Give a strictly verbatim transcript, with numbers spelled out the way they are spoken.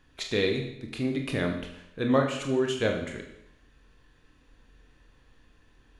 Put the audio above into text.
Next day, the king decamped and marched towards Daventry.